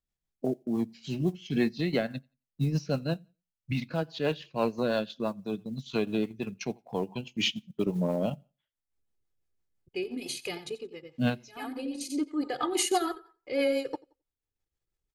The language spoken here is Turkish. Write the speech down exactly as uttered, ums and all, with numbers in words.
O uykusuzluk süreci yani insanı birkaç yaş fazla yaşlandırdığını söyleyebilirim. Çok korkunç bir şey- durum o ya. Değil mi? İşkence gibi. Evet. Yani içinde buydu ama şu an, eee